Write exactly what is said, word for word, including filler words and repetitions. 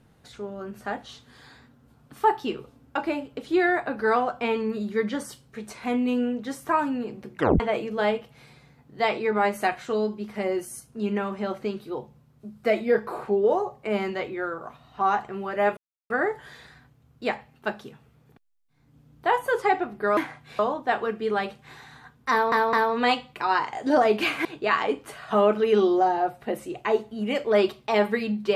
sexual and such, fuck you. Okay, if you're a girl and you're just pretending, just telling the guy that you like that you're bisexual because you know he'll think you'll that you're cool and that you're hot and whatever, yeah, fuck you. That's the type of girl that would be like, oh, oh my god, like, yeah, I totally love pussy. I eat it like every day.